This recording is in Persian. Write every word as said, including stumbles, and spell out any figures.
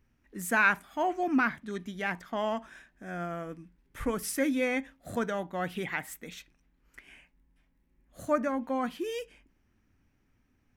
ضعف‌ها و محدودیت‌ها پروسه خودآگاهی هستش. خودآگاهی